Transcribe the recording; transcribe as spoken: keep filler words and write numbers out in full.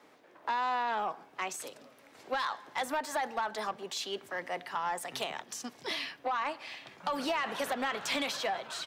Oh, I see. Well, as much as I'd love to help you cheat for a good cause, I can't. Why? Oh, yeah, because I'm not a tennis judge.